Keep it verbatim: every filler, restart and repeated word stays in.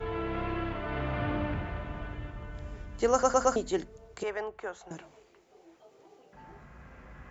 телохранитель кевин костнер.